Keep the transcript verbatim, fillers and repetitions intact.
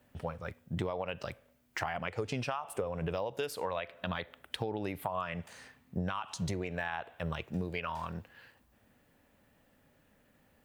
point. Like, do I want to like try out my coaching chops? Do I want to develop this? Or like, am I totally fine not doing that and like moving on